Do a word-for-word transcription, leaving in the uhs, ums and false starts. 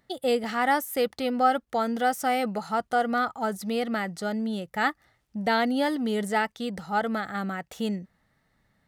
उनी एघार सेप्टेम्बर पन्ध्र सय बहत्तरमा अजमेरमा जन्मिएका दानियल मिर्जाकी धर्म आमा थिइन्।